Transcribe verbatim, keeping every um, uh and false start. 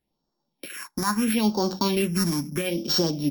Ma région comprend les villes d'El